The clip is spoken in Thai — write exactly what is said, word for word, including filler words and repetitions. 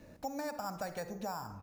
ก็แม่ตามใจแกทุกอย่าง